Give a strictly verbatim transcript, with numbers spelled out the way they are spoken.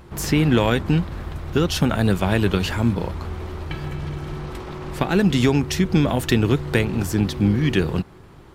zehn Leuten irrt schon eine Weile durch Hamburg. Vor allem die jungen Typen auf den Rückbänken sind müde und